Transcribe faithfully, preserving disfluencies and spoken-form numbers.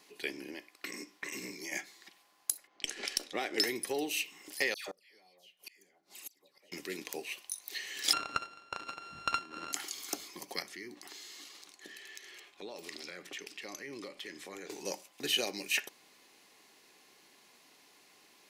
Same, isn't it? Yeah. Right, my ring pulse. Hey, the ring pulse. Got quite a few. A lot of them are I've chucked out. I even got tin foil. Look, this is how much